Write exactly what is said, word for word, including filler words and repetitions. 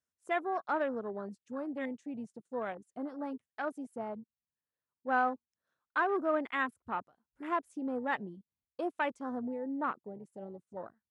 Several other little ones joined their entreaties to Flora's, and at length Elsie said, "Well, I will go and ask Papa. Perhaps he may let me, if I tell him we are not going to sit on the floor."